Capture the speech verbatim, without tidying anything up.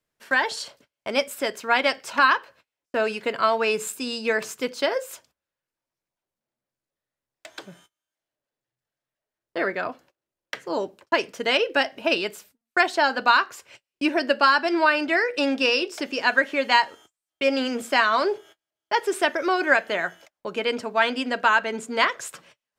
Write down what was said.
fresh, and it sits right up top, so you can always see your stitches. There we go. It's a little tight today, but hey, it's fresh out of the box. You heard the bobbin winder engaged, so if you ever hear that spinning sound, that's a separate motor up there. We'll get into winding the bobbins next.